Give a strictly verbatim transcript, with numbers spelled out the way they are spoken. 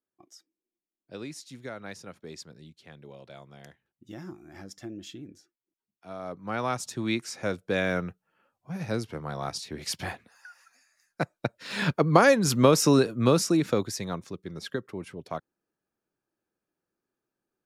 At least you've got a nice enough basement that you can dwell down there. Yeah, it has ten machines. Uh, my last two weeks have been... What has been my last two weeks been? Mine's mostly mostly focusing on flipping the script, which we'll talk